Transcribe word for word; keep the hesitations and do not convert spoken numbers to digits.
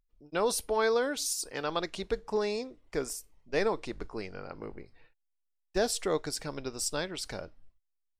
no spoilers, and I'm going to keep it clean because they don't keep it clean in that movie. Deathstroke is coming to the Snyder's Cut.